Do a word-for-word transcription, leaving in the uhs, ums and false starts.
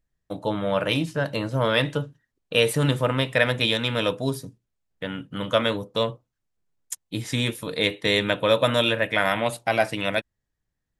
o como reísa en esos momentos. Ese uniforme, créeme que yo ni me lo puse, que n- nunca me gustó. Y sí, fu- este, me acuerdo cuando le reclamamos a la señora